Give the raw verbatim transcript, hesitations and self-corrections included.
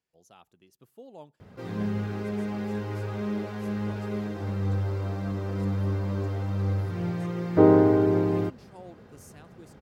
after this. Before long... controlled the southwest